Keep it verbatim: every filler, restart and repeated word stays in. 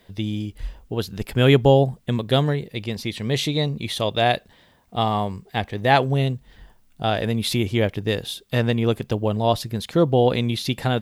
the, what was it, the Camellia Bowl in Montgomery against Eastern Michigan. You saw that um, after that win. Uh, and then you see it here after this. And then you look at the one loss against Cure Bowl, and you see kind of